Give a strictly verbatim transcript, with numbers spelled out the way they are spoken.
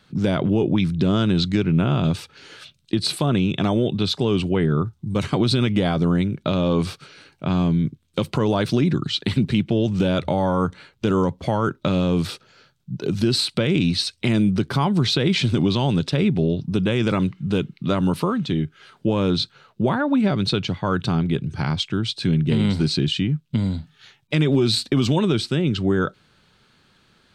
that what we've done is good enough. It's funny, and I won't disclose where, but I was in a gathering of um, of pro-life leaders and people that are that are a part of this space, and the conversation that was on the table the day that I'm that, that I'm referring to was, why are we having such a hard time getting pastors to engage mm. this issue? Mm. And it was it was one of those things where